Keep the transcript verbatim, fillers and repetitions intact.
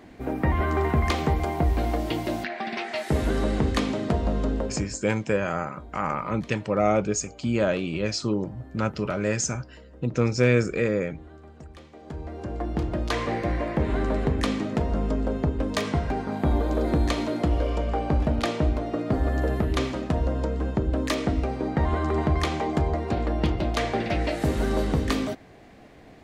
Resistente a, a, a temporadas de sequía y es su naturaleza. Entonces eh,